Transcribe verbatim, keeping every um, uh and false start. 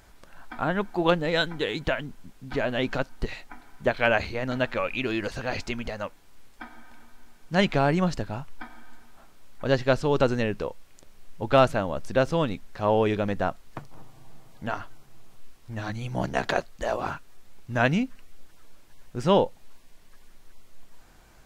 あの子が悩んでいたんじゃないかって。だから部屋の中をいろいろ探してみたの。何かありましたか？私がそう尋ねると、お母さんは辛そうに顔を歪めた。な、何もなかったわ。何？嘘。